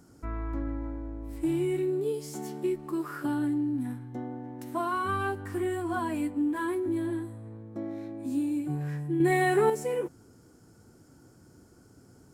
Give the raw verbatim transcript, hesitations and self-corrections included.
Вірність і кохання, два крила єднання, їх не розірвати.